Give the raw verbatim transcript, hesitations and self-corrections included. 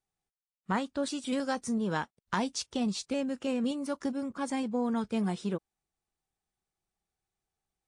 毎年じゅうがつには愛知県指定無形民族文化財棒の手が広